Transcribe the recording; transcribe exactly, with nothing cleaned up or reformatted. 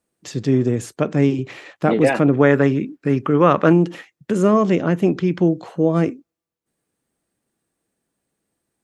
to do this, but they that yeah. was kind of where they they grew up. And bizarrely, I think people quite